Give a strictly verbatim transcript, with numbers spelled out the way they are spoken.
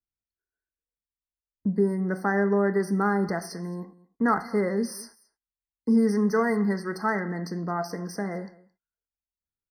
Being the Fire Lord is my destiny, not his. He's enjoying his retirement in Ba Sing Se.